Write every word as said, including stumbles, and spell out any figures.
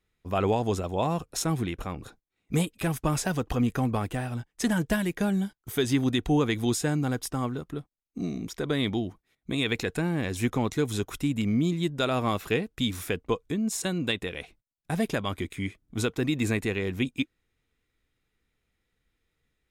valoir vos avoirs sans vous les prendre. Mais quand vous pensez à votre premier compte bancaire, tu sais, dans le temps à l'école, là, vous faisiez vos dépôts avec vos scènes dans la petite enveloppe. Là. Hum, c'était bien beau. Mais avec le temps, ce vieux compte-là vous a coûté des milliers de dollars en frais, puis vous ne faites pas une scène d'intérêt. Avec la Banque Q, vous obtenez des intérêts élevés et